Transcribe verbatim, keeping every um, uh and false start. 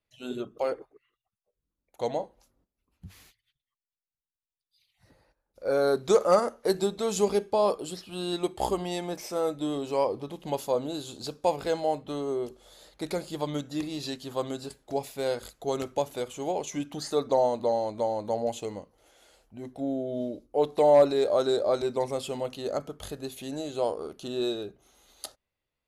Je- pas- Comment? Euh, de un, et de deux, j'aurais pas, je suis le premier médecin de, genre, de toute ma famille. J- J'ai pas vraiment de quelqu'un qui va me diriger, qui va me dire quoi faire, quoi ne pas faire, tu vois. Je suis tout seul dans, dans, dans, dans mon chemin. Du coup, autant aller, aller, aller dans un chemin qui est un peu prédéfini, genre, euh, qui est